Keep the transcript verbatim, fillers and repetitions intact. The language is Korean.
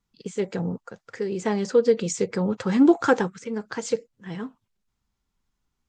있을 경우, 그, 그 이상의 소득이 있을 경우 더 행복하다고 생각하시나요?